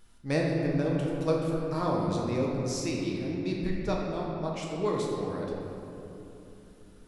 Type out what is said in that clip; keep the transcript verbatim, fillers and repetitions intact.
Men have been known to float for hours on the open sea and be picked up not much the worse for it.